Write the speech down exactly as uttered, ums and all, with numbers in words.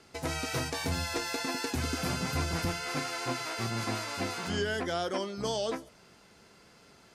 Llegaron los